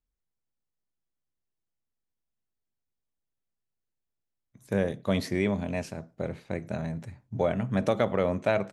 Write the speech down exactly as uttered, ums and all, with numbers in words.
Sí, coincidimos en esa perfectamente. Bueno, me toca preguntarte.